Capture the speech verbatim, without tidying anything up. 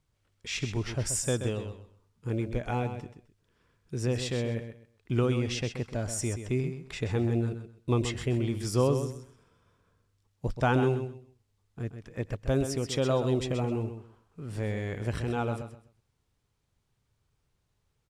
שיבוש הסדר. אני בעד זה שלא יהיה שקט תעשייתי כשהם ממשיכים לבזוז אותנו, את, את הפנסיות של ההורים שלנו ו, וכן הלאה.